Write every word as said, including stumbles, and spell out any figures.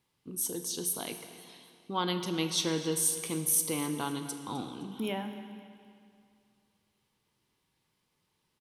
And so it's just like wanting to make sure this can stand on its own. Yeah.